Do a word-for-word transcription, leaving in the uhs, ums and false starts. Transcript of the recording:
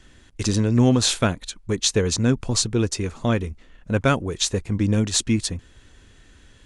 It is an enormous fact which there is no possibility of hiding and about which there can be no disputing.